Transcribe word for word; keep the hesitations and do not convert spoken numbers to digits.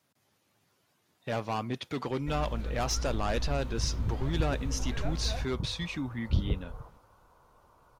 Er war Mitbegründer und erster Leiter des Brühler Instituts für Psychohygiene.